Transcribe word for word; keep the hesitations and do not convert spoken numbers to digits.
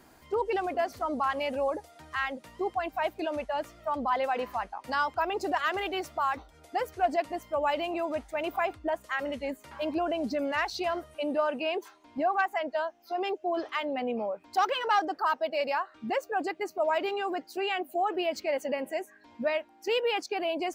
two kilometers from Barner Road and two point five kilometers from Balewadi Fata. Now coming to the amenities part, this project is providing you with twenty-five plus amenities including gymnasium, indoor games, yoga center, swimming pool and many more. Talking about the carpet area, this project is providing you with three and four B H K residences where three B H K ranges